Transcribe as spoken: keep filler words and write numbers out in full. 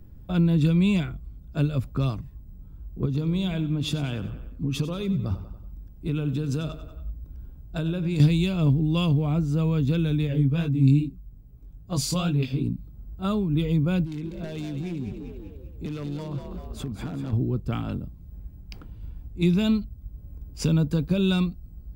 أن جميع الأفكار وجميع المشاعر مشربة إلى الجزاء الذي هيأه الله عز وجل لعباده الصالحين أو لعباده الآيبين إلى الله سبحانه وتعالى. إذن سنتكلم